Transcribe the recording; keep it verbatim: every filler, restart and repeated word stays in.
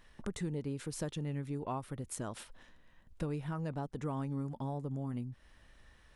Opportunity for such an interview offered itself, though he hung about the drawing room all the morning.